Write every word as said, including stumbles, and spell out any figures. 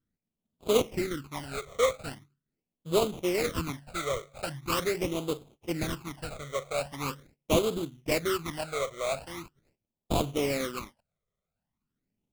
fourteen is going to get fifteen. One four and then two eight. So double the number, so ninety-two systems are crossing in. That would be double the number of losses of the